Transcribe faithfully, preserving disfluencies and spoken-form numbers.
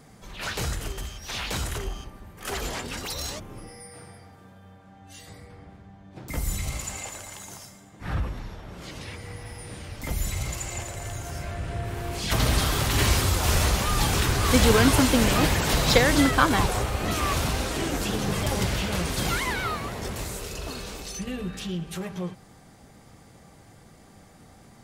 Did you learn something new? Share it in the comments. Blue team triple.